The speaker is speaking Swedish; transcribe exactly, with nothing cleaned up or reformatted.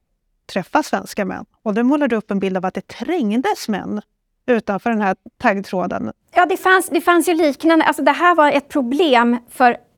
träffa svenska män. Och då målade du upp en bild av att det trängdes män utanför den här taggtråden. Ja, det fanns, det fanns ju liknande. Alltså det här var ett problem för